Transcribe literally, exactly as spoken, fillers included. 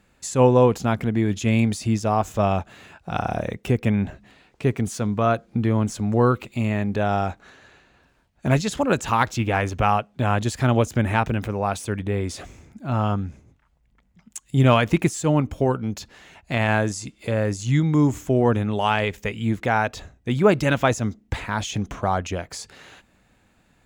solo. It's not going to be with James. He's off uh, uh, kicking kicking some butt and doing some work. And uh, and I just wanted to talk to you guys about uh, just kind of what's been happening for the last thirty days. Um, you know, I think it's so important as as you move forward in life that you've got that you identify some passion projects.